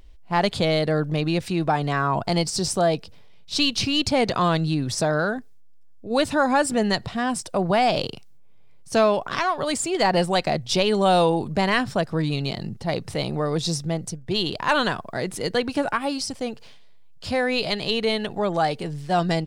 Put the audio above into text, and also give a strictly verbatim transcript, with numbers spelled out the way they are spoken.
had a kid or maybe a few by now. And it's just like, she cheated on you, sir, with her husband that passed away. So I don't really see that as like a J-Lo Ben Affleck reunion type thing where it was just meant to be. I don't know. It's it, like, because I used to think Carrie and Aiden were like the men